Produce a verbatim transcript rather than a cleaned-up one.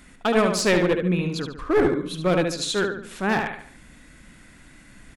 I don't say what it means or proves, but it's a certain fact.